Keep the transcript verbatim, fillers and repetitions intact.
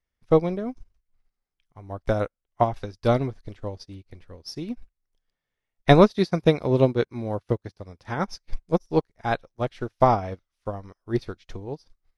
info window. I'll mark that off as done with Control C, Control C. And let's do something a little bit more focused on the task. Let's look at Lecture five from Research Tools.